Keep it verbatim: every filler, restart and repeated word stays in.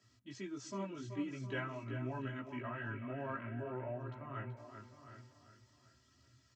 You see, the sun was beating down and warming up the iron more and more all the time.